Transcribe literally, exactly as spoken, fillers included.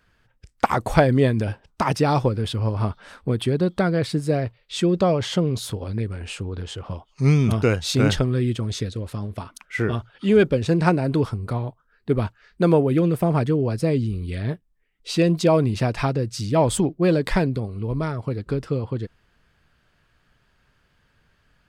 大块面的大家伙的时候哈，我觉得大概是在《修道圣所》那本书的时候，嗯，啊、对，形成了一种写作方法，是啊，因为本身它难度很高，对吧？那么我用的方法就我在引言先教你一下它的几要素，为了看懂罗曼或者哥特或者